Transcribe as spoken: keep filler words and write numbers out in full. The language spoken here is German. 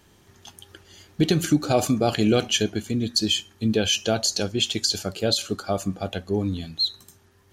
Mit dem Flughafen Bariloche befindet sich in der Stadt der wichtigste Verkehrsflughafen Patagoniens.